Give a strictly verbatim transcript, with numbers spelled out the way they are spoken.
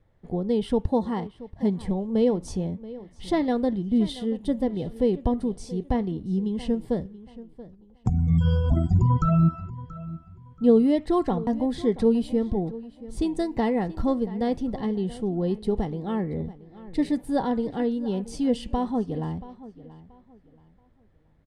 国内受迫害，很穷，没有钱。善良的李律师正在免费帮助其办理移民身份。纽约州长办公室周一宣布，新增感染 COVID 十九 的案例数为九百零二人，这是自二零二一年七月十八号以来